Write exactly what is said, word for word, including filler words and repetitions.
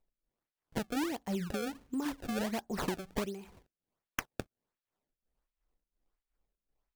Atumia aingĩ makuaga ũcũrũ tene.